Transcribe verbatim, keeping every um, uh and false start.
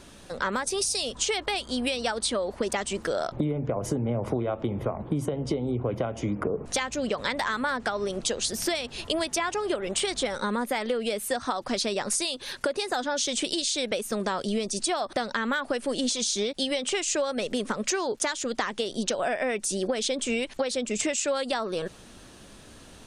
阿嬷清醒，却被医院要求回家居隔。医院表示没有负压病房，医生建议回家居隔。家住永安的阿嬷高龄九十岁，因为家中有人确诊，阿嬷在六月四号快筛阳性，隔天早上失去意识，被送到医院急救。等阿嬷恢复意识时，医院却说没病房住，家属打给一九二二及卫生局，卫生局却说要联。